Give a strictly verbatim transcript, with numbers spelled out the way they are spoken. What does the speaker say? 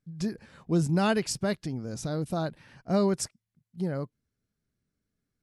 di- was not expecting this. I thought, oh, it's, you know,